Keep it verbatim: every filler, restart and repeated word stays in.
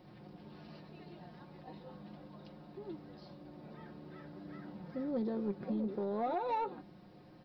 It really does look painful. Oh!